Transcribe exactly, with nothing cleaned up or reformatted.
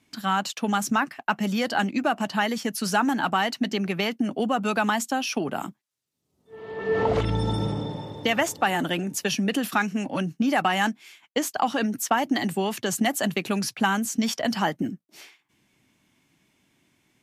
Rat Thomas Mack appelliert an überparteiliche Zusammenarbeit mit dem gewählten Oberbürgermeister Schoder. Der Westbayernring zwischen Mittelfranken und Niederbayern ist auch im zweiten Entwurf des Netzentwicklungsplans nicht enthalten.